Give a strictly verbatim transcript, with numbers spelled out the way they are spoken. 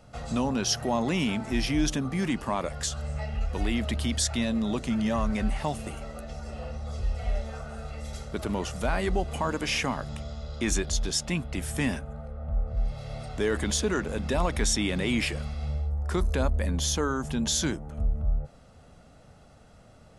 known as squalene, is used in beauty products, believed to keep skin looking young and healthy. But the most valuable part of a shark is its distinctive fin. They are considered a delicacy in Asia, cooked up and served in soup.